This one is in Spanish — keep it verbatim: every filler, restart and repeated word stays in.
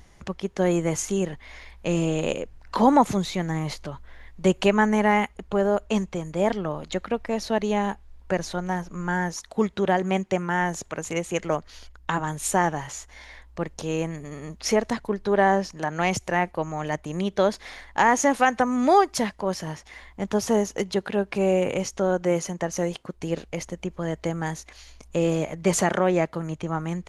un poquito y decir eh, cómo funciona esto, de qué manera puedo entenderlo. Yo creo que eso haría personas más culturalmente más, por así decirlo, avanzadas. Porque en ciertas culturas, la nuestra, como latinitos, hace falta muchas cosas. Entonces, yo creo que esto de sentarse a discutir este tipo de temas eh, desarrolla cognitivamente.